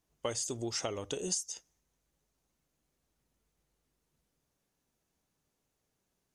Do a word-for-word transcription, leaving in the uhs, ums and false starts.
Weißt du, wo Charlotte ist?